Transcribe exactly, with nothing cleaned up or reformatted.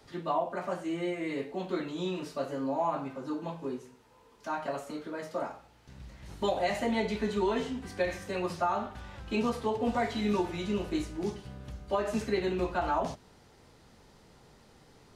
tribal para fazer contorninhos, fazer nome, fazer alguma coisa, tá? Que ela sempre vai estourar. Bom, essa é a minha dica de hoje, espero que vocês tenham gostado. Quem gostou, compartilhe meu vídeo no Facebook, pode se inscrever no meu canal.